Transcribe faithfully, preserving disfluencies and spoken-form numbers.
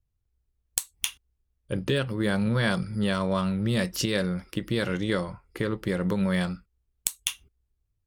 adek wiye angwen nyawang mia acel ki pyera aryo kelo pyera abongwen.